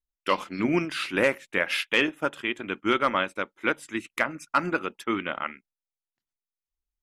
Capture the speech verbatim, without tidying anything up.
Doch nun schlägt der stellvertretende Bürgermeister plötzlich ganz andere Töne an.